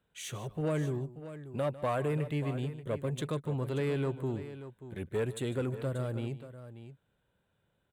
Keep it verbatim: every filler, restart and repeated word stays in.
shop వాళ్ళు నా పాడైన టీవీని ప్రపంచ కప్ మొదలయ్యేలోపు రిపేర్ చేయగలుగుతారా అని